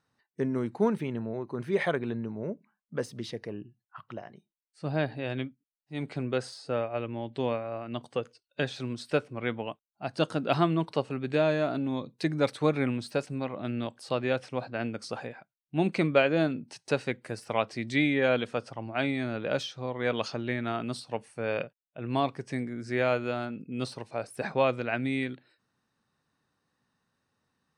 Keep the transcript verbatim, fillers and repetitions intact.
إنه يكون في نمو، يكون في حرق للنمو بس بشكل عقلاني. صحيح. يعني يمكن بس على موضوع نقطة إيش المستثمر يبغى، أعتقد أهم نقطة في البداية أنه تقدر توري المستثمر أنه اقتصاديات الوحدة عندك صحيحة. ممكن بعدين تتفق كاستراتيجية لفترة معينة لأشهر، يلا خلينا نصرف في الماركتينج زيادة، نصرف على استحواذ العميل.